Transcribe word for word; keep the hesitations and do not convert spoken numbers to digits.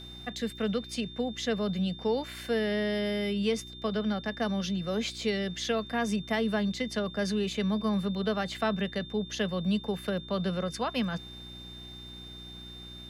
Czy w produkcji półprzewodników jest podobno taka możliwość? Przy okazji Tajwańczycy, okazuje się, mogą wybudować fabrykę półprzewodników pod Wrocławiem.